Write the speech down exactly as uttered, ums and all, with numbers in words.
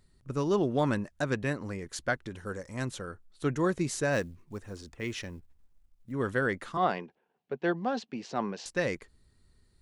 But the little woman evidently expected her to answer, so Dorothy said, with hesitation, "You are very kind, but there must be some mistake."